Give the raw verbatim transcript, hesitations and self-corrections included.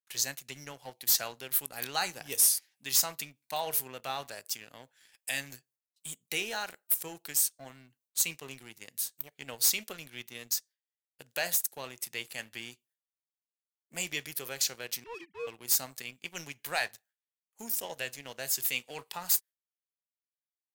presented, they know how to sell their food. I like that. Yes. There's something powerful about that, you know, and it, they are focused on simple ingredients. Yep. You know, simple ingredients, the best quality they can be. Maybe a bit of extra virgin oil with something, even with bread. Who thought that, you know, that's the thing? Or pasta.